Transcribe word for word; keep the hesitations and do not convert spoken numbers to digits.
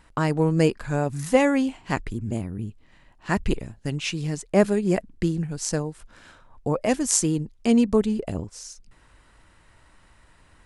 I will make her very happy, Mary, happier than she has ever yet been herself, or ever seen anybody else."